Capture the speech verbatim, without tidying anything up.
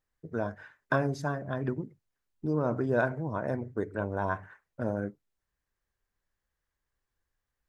tức là ai sai ai đúng. Nhưng mà bây giờ anh muốn hỏi em một việc rằng là ờ,